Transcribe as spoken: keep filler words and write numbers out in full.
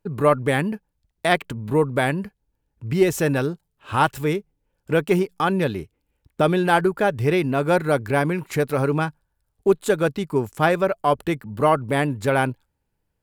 broadband, act broadband, BSNL, Hathaway र केही अन्यले तमिलनाडुका धेरै नगर र ग्रामीण क्षेत्रहरूमा उच्च गतिको फाइबर अप्टिक ब्रोडब्यान्ड जडान